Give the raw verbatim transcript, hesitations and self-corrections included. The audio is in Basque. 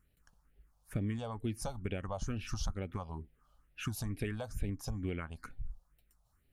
Familia bakoitzak bere arbasoen su sakratua du, su zaintzaileak zaintzen duelarik.